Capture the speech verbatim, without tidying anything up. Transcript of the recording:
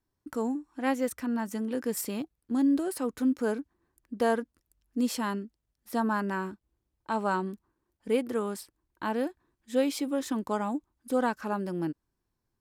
खौ राजेश खान्नाजों लोगोसे मोनद' सावथुनफोर दर्द, निशान, जमाना, आवाम, रेड र'ज आरो जय शिव शंकरआव जरा खालामदोंमोन।